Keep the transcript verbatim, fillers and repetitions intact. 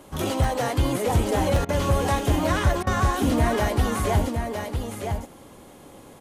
Kinganganiza